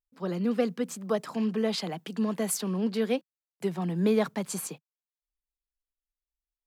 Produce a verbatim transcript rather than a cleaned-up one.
pour la nouvelle petite boîte ronde blush à la pigmentation longue durée devant le meilleur pâtissier.